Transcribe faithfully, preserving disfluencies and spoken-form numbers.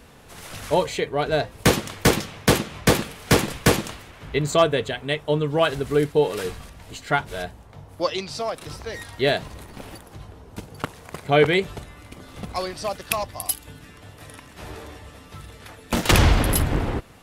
Oh, shit, right there. Inside there, Jack. Nick, on the right of the blue portal is. He's trapped there. What, inside this thing? Yeah. Kobe? Oh, inside the car park?